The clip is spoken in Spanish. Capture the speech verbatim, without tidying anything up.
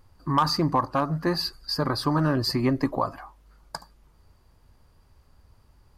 más importantes se resumen en el siguiente cuadro.